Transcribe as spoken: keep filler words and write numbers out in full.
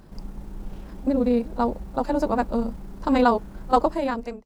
ไม่รู้ดีเราเราแค่รู้สึกว่าแบบเออทำไมเราเราก็พยายามเต็ม